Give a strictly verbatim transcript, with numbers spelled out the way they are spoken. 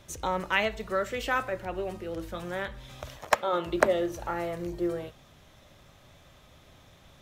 Um, I have to grocery shop. I probably won't be able to film that um, because I am doing